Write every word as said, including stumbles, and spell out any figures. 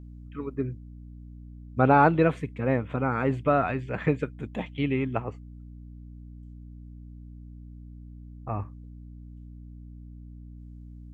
قلت له مدير. ما انا عندي نفس الكلام، فانا عايز بقى عايز عايزك تحكي لي ايه اللي حصل. اه.